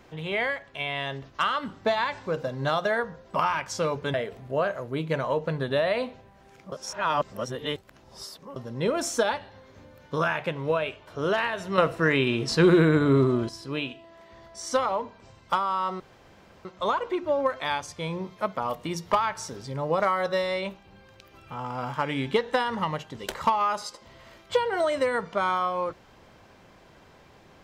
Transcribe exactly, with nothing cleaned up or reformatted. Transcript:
here, and I'm back with another box open. Hey, what are we gonna open today? Let's how was it? The newest set, Black and White Plasma Freeze. Ooh, sweet. So, um, a lot of people were asking about these boxes. You know, what are they? Uh, how do you get them? How much do they cost? Generally, they're about